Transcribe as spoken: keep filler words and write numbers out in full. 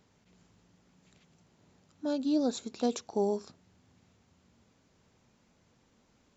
могила светлячков